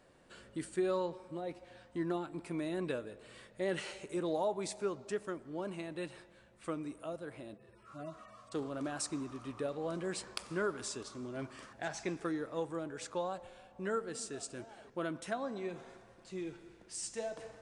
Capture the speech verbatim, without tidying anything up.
You feel like you're not in command of it. And it'll always feel different one-handed from the other-handed. Huh? So when I'm asking you to do double unders, nervous system. When I'm asking for your over-under squat, nervous system. When I'm telling you to step